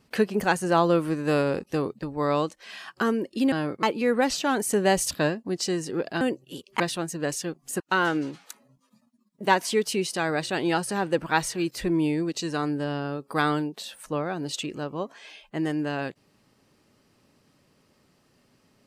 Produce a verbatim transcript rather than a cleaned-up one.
cooking classes all over the, the, the world. Um, you know, at your restaurant Sylvestre, which is uh, restaurant Sylvestre, um, that's your two-star restaurant. You also have the Brasserie Temu, which is on the ground floor, on the street level. And then the